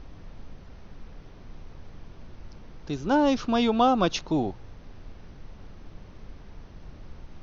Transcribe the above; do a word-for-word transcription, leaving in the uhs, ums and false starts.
Ты знаешь мою мамочку?